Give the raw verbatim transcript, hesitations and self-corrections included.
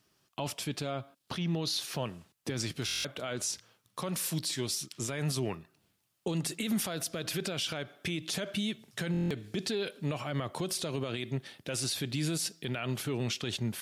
Auf Twitter Primus von, der sich beschreibt als Konfuzius, sein Sohn. Und ebenfalls bei Twitter schreibt P. Töppi, können wir bitte noch einmal kurz darüber reden, dass es für dieses, in Anführungsstrichen,